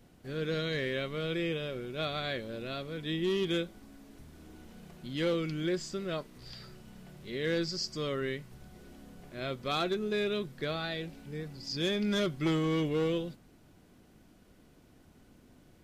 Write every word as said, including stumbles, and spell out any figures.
Yo, listen up. Here's a story about a little guy who lives in a blue world.